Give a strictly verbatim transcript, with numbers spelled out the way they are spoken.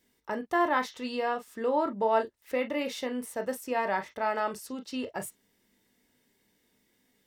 अन्ताराष्ट्रिय floorball federation सदस्यराष्ट्राणां सूची अस्ति।